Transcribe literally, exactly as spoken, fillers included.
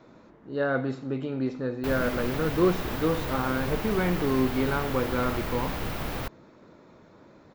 Yeah, bus- baking business. Yeah, like you know those those. Uh, have you went to Geylang Bazaar before?